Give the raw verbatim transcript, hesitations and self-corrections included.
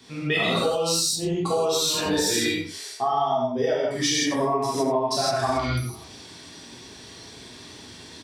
Maybe cause, maybe cause, maybe. Um, but yeah, we appreciate you coming on for a long time coming.